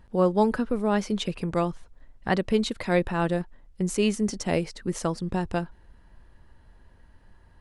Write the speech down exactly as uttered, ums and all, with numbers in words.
Boil one cup of rice in chicken broth, add a pinch of curry powder and season to taste with salt and pepper.